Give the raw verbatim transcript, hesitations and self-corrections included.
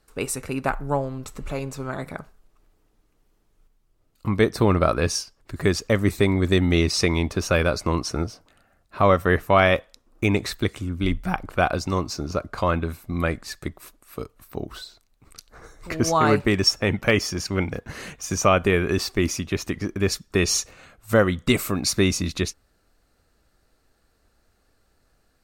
basically, that roamed the plains of America. I'm a bit torn about this because everything within me is singing to say that's nonsense. However, if I inexplicably back that as nonsense, that kind of makes Bigfoot false. Because it would be the same basis, wouldn't it? It's this idea that this species just ex- this this very different species just